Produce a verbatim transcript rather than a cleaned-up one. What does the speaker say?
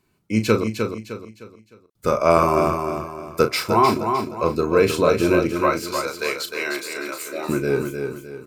each of the, each of the, each of the, each of the, the, um, the trauma of the racial identity crisis that they experienced during their formative